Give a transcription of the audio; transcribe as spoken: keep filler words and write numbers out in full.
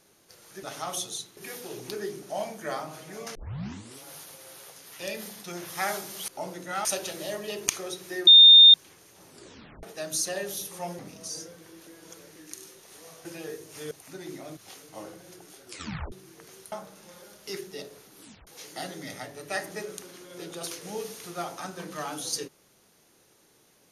The houses. People living on ground, you aim to have on the ground such an area because they themselves from these. They're, they're living on or if the enemy had attacked it, they just moved to the underground city.